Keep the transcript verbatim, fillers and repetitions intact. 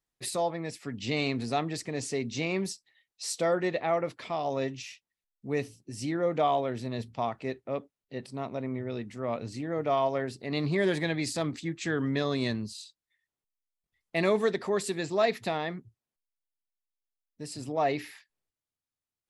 solving this for James is I'm just going to say James started out of college with zero dollars in his pocket. Oh, it's not letting me really draw zero dollars. And in here, there's going to be some future millions. And over the course of his lifetime, this is life,